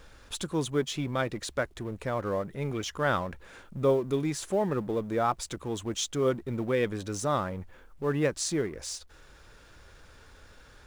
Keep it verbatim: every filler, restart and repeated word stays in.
obstacles which he might expect to encounter on English ground, though the least formidable of the obstacles which stood in the way of his design, were yet serious.